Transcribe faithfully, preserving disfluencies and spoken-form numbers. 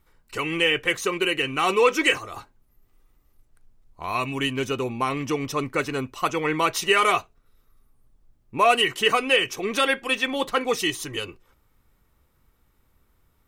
경내의 백성들에게 나누어주게 하라. 아무리 늦어도 망종 전까지는 파종을 마치게 하라. 만일 기한 내에 종자를 뿌리지 못한 곳이 있으면